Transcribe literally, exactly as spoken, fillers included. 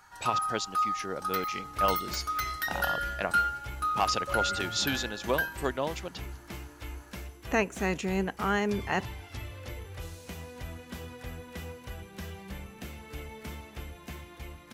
past, present, and future emerging elders. Um, and I'll pass that across to Susan as well for acknowledgement. Thanks, Adrian. I'm at